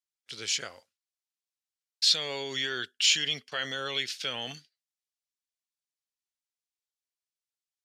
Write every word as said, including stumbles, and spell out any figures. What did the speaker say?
to the show. So you're shooting primarily film.